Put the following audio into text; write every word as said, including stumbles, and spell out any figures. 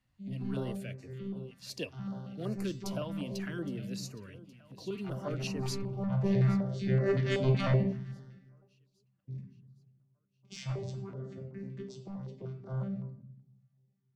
and really effective. Still, one could tell the entirety of this story, including the hardships.